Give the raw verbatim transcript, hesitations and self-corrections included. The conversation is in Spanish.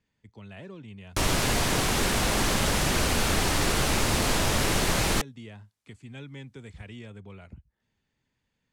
Con la aerolínea el día que finalmente dejaría de volar.